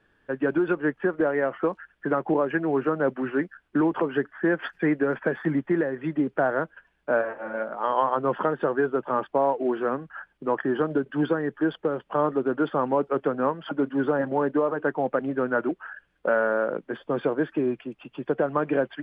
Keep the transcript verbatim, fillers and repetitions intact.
Il y a deux objectifs derrière ça. C'est d'encourager nos jeunes à bouger. L'autre objectif, c'est de faciliter la vie des parents euh, en, en offrant le service de transport aux jeunes. Donc, les jeunes de douze ans et plus peuvent prendre l'autobus en mode autonome. Ceux de douze ans et moins doivent être accompagnés d'un ado. Euh, c'est un service qui est, qui, qui est totalement gratuit.